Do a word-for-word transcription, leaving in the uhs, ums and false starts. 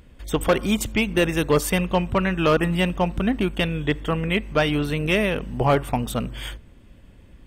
So for each peak there is a Gaussian component, Lorentzian component. You can determine it by using a void function.